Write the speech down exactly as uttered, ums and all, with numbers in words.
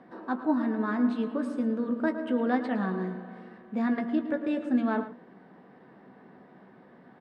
आपको हनुमान जी को सिंदूर का चोला चढ़ाना है। ध्यान रखिए प्रत्येक शनिवार